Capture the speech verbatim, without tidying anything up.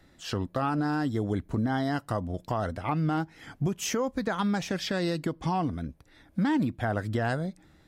سلطانة يو البناية قابو قارد عما بوتشوبد عما شرشاية جو بارلمنت ماني بالغ جاوي